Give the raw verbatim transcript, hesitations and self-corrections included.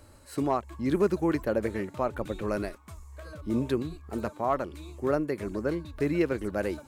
சுமார் இருபது கோடி தடவைகள் பார்க்கப்பட்டுள்ளன. இன்றும் அந்த பாடல் குழந்தைகள் முதல் பெரியவர்கள் வரை